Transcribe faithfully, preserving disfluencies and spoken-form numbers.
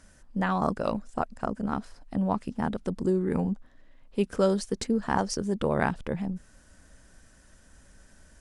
Now I'll go, thought Kalganov, and walking out of the blue room, he closed the two halves of the door after him.